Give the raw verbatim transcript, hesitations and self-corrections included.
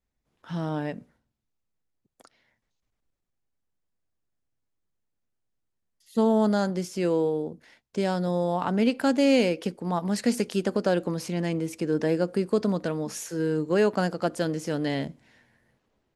はい。そうなんですよ。で、あの、アメリカで結構、まあ、もしかして聞いたことあるかもしれないんですけど、大学行こうと思ったらもうすごいお金かかっちゃうんですよね。